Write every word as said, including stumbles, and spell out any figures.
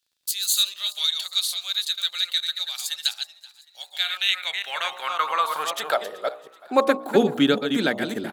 ସିଏସନର ବୈଠକ ସମୟରେ ଯେତେବେଳେ କେତେକ ବାସିନ୍ଦା ଅକାରଣେ ଏକ ବଡ଼ ଗଣ୍ଡଗୋଳ ସୃଷ୍ଟି କଲେ ମୋତେ ଖୁବ୍ ବିରକ୍ତି ଲାଗିଥିଲା।